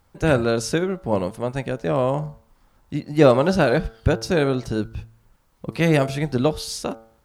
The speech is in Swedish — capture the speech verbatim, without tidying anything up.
Inte heller sur på honom, för man tänker att ja, gör man det så här öppet så är det väl typ okej, okay, han försöker inte lossa